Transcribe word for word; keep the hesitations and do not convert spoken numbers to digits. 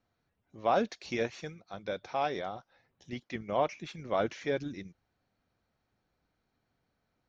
Waldkirchen an der Thaya liegt im nördlichen Waldviertel in